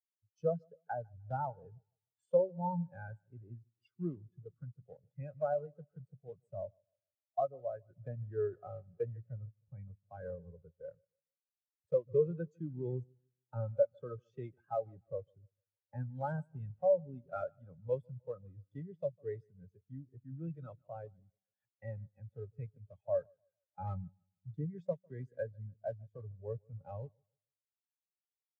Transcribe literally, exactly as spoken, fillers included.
just as valid so long as it is true to the principle. It can't violate the principle itself. Otherwise, then you're um, then you're kind of playing with fire a little bit there. So those are the two rules um, that sort of shape how we approach this. And lastly, and probably uh, you know most importantly, is give yourself grace in this. If you if you're really going to apply these and and sort of take them to heart, um, give yourself grace as you as you sort of work them out.